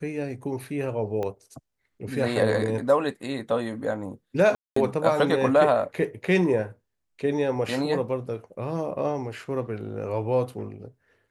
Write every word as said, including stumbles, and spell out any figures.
هي هيكون فيها غابات وفيها زي حيوانات. دولة ايه طيب يعني؟ لا، هو افريقيا طبعا ك... كلها؟ ك... كينيا. كينيا مشهورة كينيا. برضك، اه اه مشهورة بالغابات